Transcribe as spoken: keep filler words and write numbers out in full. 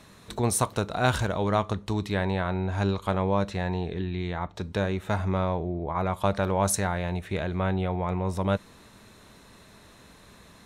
تكون سقطت آخر أوراق التوت يعني عن هالقنوات يعني اللي عم تدعي فهمها وعلاقاتها الواسعة يعني في ألمانيا ومع المنظمات